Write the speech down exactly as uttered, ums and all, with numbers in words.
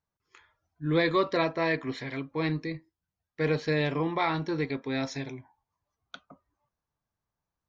Luego trata de cruzar el puente, pero se derrumba antes de que pueda hacerlo.